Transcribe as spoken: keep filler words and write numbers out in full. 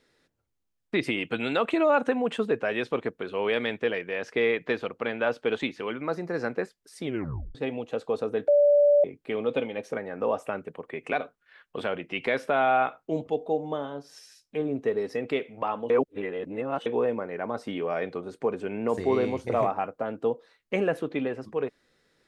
Sí, sí, pues no, no quiero darte muchos detalles porque pues obviamente la idea es que te sorprendas, pero sí, se vuelven más interesantes. Sí, sí hay muchas cosas del que que uno termina extrañando bastante, porque claro, o sea, ahorita está un poco más el interés en que vamos a tener negocio de manera masiva, entonces por eso no Sí, podemos trabajar tanto en las sutilezas, por ejemplo.